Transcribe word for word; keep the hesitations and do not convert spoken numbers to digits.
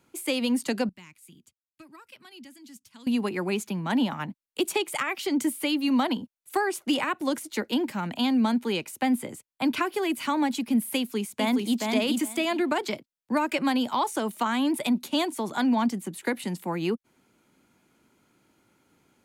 savings took a backseat. But Rocket Money doesn't just tell you what you're wasting money on. It takes action to save you money. First, the app looks at your income and monthly expenses and calculates how much you can safely spend safely each spend day each to day. stay under budget. Rocket Money also finds and cancels unwanted subscriptions for you